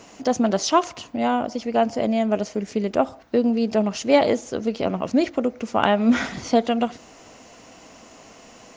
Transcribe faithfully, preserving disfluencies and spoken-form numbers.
dass man das schafft, ja, sich vegan zu ernähren, weil das für viele doch irgendwie doch noch schwer ist, wirklich auch noch auf Milchprodukte vor allem. Es fällt dann doch